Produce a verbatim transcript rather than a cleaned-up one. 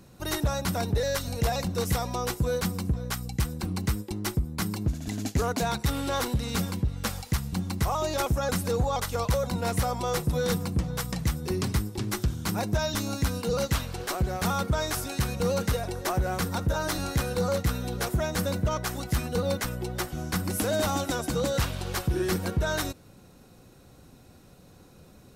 Every night and day you like to samankwe. Brother Nnamdi, all your friends they walk your own na samankwe. Hey. I tell you you don't do, I advise you you don't hear. I tell you you don't do, your friends they talk with you don't do. You say all na story, hey. I tell you.